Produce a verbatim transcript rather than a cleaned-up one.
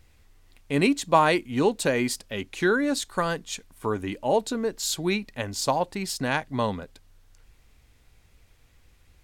In each bite, you'll taste a curious crunch for the ultimate sweet and salty snack moment.